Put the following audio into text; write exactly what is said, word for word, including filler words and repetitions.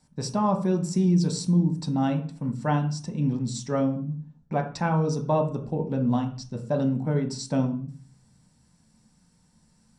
The star-filled seas are smooth tonight, from France to England strown, black towers above the Portland light, the felon-quarried stone.